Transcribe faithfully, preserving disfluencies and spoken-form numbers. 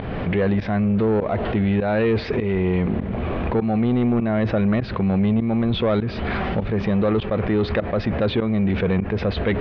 realizando actividades eh, como mínimo una vez al mes, como mínimo mensuales, ofreciendo a los partidos capacitación en diferentes aspectos